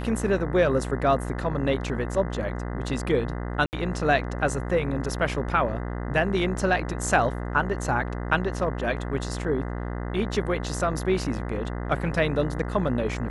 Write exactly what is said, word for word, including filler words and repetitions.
consider the will as regards the common nature of its object, which is good, and the intellect as a thing and a special power, then the intellect itself, and its act, and its object, which is truth, each of which is some species of good, are contained under the common notion of